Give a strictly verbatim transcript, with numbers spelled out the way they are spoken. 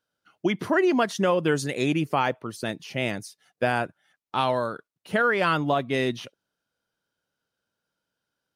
we pretty much know there's an eighty-five percent chance that our carry-on luggage